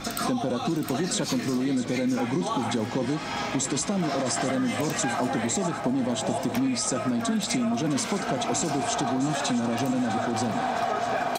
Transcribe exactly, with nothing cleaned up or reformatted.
Temperatury powietrza kontrolujemy tereny ogródków działkowych, pustostany oraz tereny dworców autobusowych, ponieważ to w tych miejscach najczęściej możemy spotkać osoby w szczególności narażone na wychłodzenie.